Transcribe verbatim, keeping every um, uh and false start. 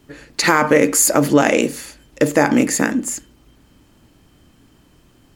topics of life, if that makes sense.